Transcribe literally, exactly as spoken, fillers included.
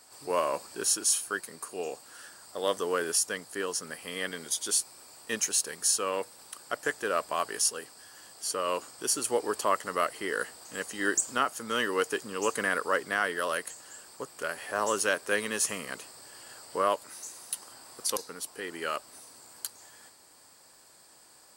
Whoa, this is freaking cool. I love the way this thing feels in the hand, and it's just interesting. So I picked it up, obviously. So this is what we're talking about here. And if you're not familiar with it and you're looking at it right now, you're like, what the hell is that thing in his hand? Well, let's open this baby up.